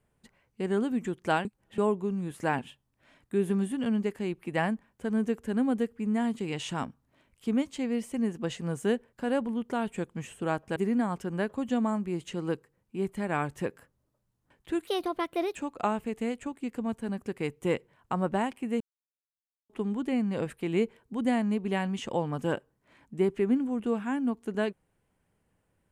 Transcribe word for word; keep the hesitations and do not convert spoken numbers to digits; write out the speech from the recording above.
Yaralı vücutlar, yorgun yüzler. Gözümüzün önünde kayıp giden, tanıdık tanımadık binlerce yaşam. Kime çevirseniz başınızı, kara bulutlar çökmüş suratlar, dilin altında kocaman bir çığlık. Yeter artık. Türkiye toprakları çok afete, çok yıkıma tanıklık etti. Ama belki de toplum bu denli öfkeli, bu denli bilenmiş olmadı. Depremin vurduğu her noktada